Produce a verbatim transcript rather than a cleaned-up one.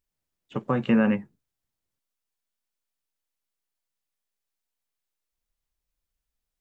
しょっぱい系だね。